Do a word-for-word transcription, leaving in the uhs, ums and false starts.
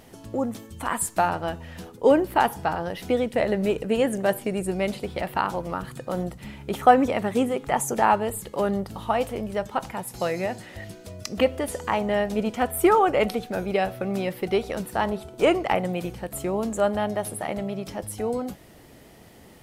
unfassbare, unfassbare spirituelle Wesen, was hier diese menschliche Erfahrung macht. Und ich freue mich einfach riesig, dass du da bist. Und heute in dieser Podcast-Folge gibt es eine Meditation endlich mal wieder von mir für dich. Und zwar nicht irgendeine Meditation, sondern das ist eine Meditation